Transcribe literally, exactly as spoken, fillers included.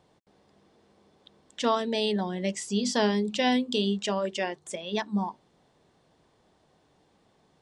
在未來歷史上將記載著這一幕